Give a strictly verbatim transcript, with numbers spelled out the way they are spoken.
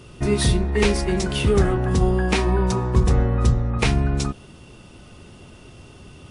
Vision is incurable.